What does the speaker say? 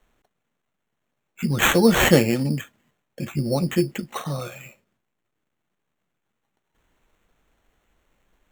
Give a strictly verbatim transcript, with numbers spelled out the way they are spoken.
He was so ashamed that he wanted to cry.